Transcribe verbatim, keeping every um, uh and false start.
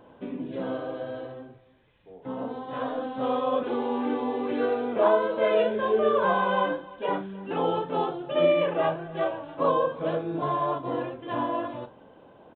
Låt oss bli raska och tömma vår plats.